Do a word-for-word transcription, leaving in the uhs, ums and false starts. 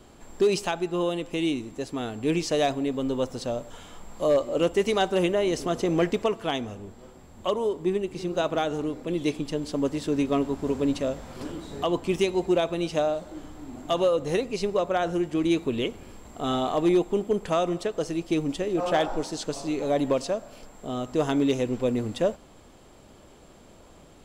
त्यो स्थापित भयो भने फेरि त्यसमा ढिडी सजाय हुने बन्दोबस्त छ र त्यति मात्र हैन यसमा चाहिँ मल्टिपल क्राइमहरु अरु विभिन्न किसिमका अपराधहरु पनि देखिन्छन् सम्पत्ति शोधीकरणको कुरो पनि छ अब कृत्यको कुरा पनि छ अब धेरै किसिमको अपराधहरु जोडिएकोले अब यो कुन कुन ठहर हुन्छ कसरी के हुन्छ यो ट्रायल प्रोसेस कसरी अगाडि बढ्छ त्यो हामीले हेर्नुपर्ने हुन्छ।